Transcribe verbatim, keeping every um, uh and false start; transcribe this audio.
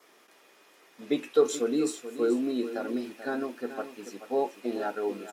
Víctor Solís fue un militar mexicano que participó en la Revolución